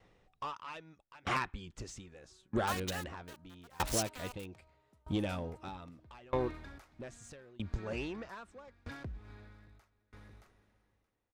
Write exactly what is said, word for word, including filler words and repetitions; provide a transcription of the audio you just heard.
I, I'm I'm happy to see this rather than have it be Affleck. I think, you know, um, I don't necessarily blame Affleck